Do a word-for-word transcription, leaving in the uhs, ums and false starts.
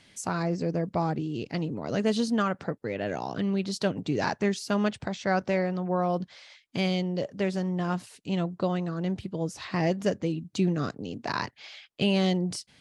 size or their body anymore. Like that's just not appropriate at all. And we just don't do that. There's so much pressure out there in the world, and there's enough, you know, going on in people's heads that they do not need that. And